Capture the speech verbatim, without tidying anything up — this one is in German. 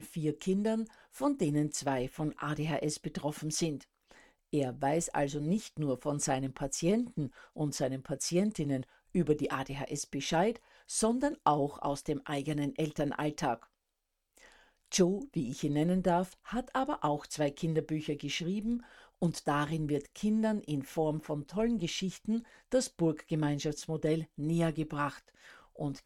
vier Kindern, von denen zwei von A D H S betroffen sind. Er weiß also nicht nur von seinen Patienten und seinen Patientinnen über die A D H S Bescheid, sondern auch aus dem eigenen Elternalltag. Joe, wie ich ihn nennen darf, hat aber auch zwei Kinderbücher geschrieben und darin wird Kindern in Form von tollen Geschichten das Burggemeinschaftsmodell näher gebracht und